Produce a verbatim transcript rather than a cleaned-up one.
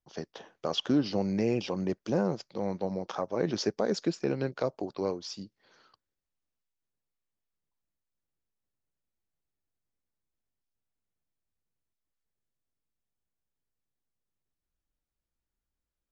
en fait. Parce que j'en ai, j'en ai plein dans, dans mon travail. Je ne sais pas, est-ce que c'est le même cas pour toi aussi?